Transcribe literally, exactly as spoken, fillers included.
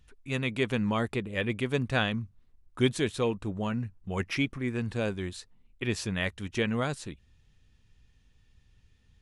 in a given market at a given time, goods are sold to one more cheaply than to others. It is an act of generosity.